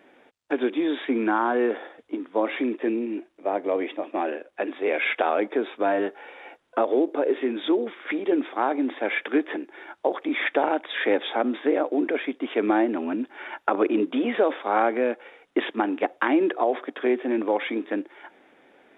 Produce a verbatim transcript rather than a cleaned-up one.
Also dieses Signal in Washington war, glaube ich, nochmal ein sehr starkes, weil Europa ist in so vielen Fragen zerstritten. Auch die Staatschefs haben sehr unterschiedliche Meinungen, aber in dieser Frage ist man geeint aufgetreten in Washington.